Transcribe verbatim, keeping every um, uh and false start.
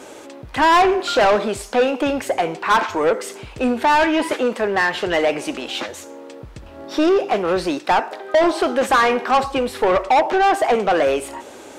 Time showed his paintings and patchworks in various international exhibitions. He and Rosita also designed costumes for operas and ballets,